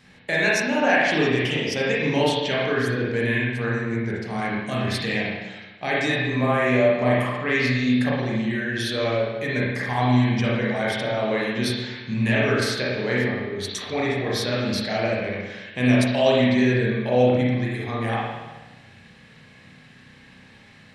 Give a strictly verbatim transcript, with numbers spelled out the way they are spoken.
And that's not actually the case. I think most jumpers that have been in it for any length of time understand. I did my uh, my crazy couple of years uh, in the commune jumping lifestyle where you just never stepped away from it. It was twenty-four seven skydiving, and that's all you did and all the people that you hung out